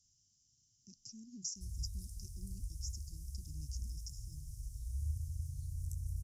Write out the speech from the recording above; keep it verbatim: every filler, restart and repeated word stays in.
But Khan himself was not the only obstacle to the making of the film.